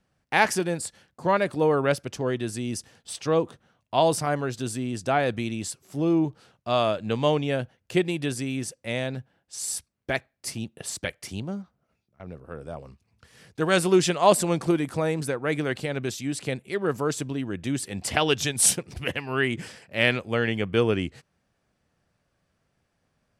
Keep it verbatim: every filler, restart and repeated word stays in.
Accidents, chronic lower respiratory disease, stroke, Alzheimer's disease, diabetes, flu, uh, pneumonia, kidney disease, and specte- spectema? I've never heard of that one. The resolution also included claims that regular cannabis use can irreversibly reduce intelligence, memory, and learning ability.